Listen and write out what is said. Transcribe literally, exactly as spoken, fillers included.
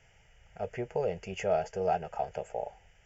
a pupil and teacher are still unaccounted for